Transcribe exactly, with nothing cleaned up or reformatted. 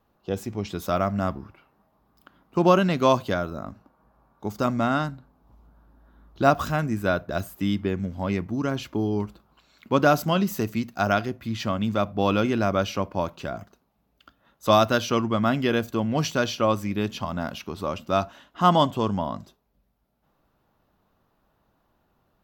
کسی پشت سرم نبود. دوباره نگاه کردم. گفتم من؟ لبخندی زد، دستی به موهای بورش برد، با دستمالی سفید عرق پیشانی و بالای لبش را پاک کرد. ساعتش را رو به من گرفت و مشتش را زیر چانه‌اش گذاشت و همانطور ماند.